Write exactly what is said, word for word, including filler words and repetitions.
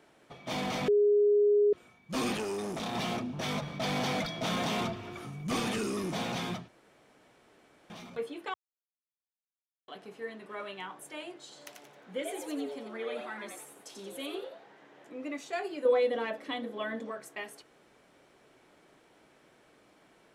If you've got, like if you're in the growing out stage, this is when you can really harness teasing. I'm going to show you the way that I've kind of learned works best.